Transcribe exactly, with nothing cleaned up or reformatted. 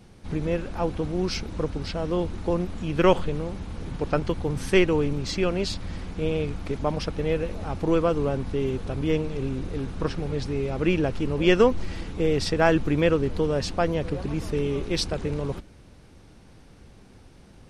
Primer autobús propulsado con hidrógeno, por tanto con cero emisiones, eh, que vamos a tener a prueba durante también el, el próximo mes de abril aquí en Oviedo. Eh, será el primero de toda España que utilice esta tecnología.